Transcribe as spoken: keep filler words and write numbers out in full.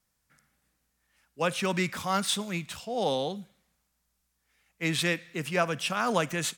What you'll be constantly told is that if you have a child like this,